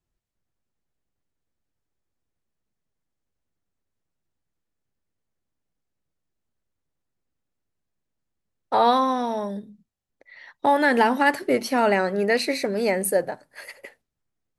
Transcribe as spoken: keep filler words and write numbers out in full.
哦哦，那兰花特别漂亮，你的是什么颜色的？